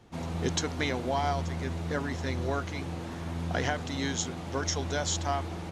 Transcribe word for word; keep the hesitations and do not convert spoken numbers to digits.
It took me a while to get everything working. I have to use virtual desktop